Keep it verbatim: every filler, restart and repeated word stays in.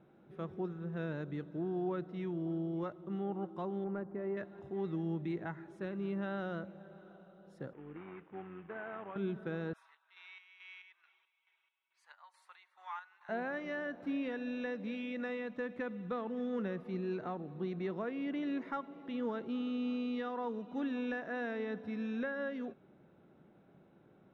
فخذها بقوة وأمر قومك يأخذوا بأحسنها سأريكم دار الفاسقين سأصرف عن آياتي الذين يتكبرون في الأرض بغير الحق وإن يروا كل آية لا يؤمنون